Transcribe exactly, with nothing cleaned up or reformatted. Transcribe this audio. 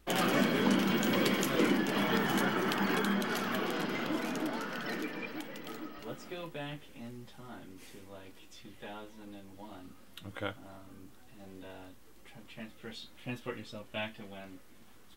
Let's go back in time to like two thousand one. Okay. Um, and uh, try to transport transport yourself back to when